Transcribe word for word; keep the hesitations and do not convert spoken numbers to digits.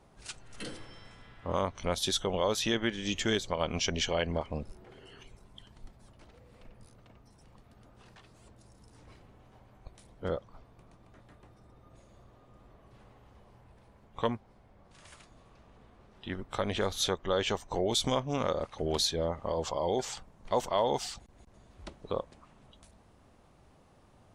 Ah, Knastis, komm raus. Hier, bitte die Tür jetzt mal anständig reinmachen. Ja. Komm. Die kann ich auch so gleich auf groß machen. Äh, groß, ja. Auf, auf. Auf, auf. So.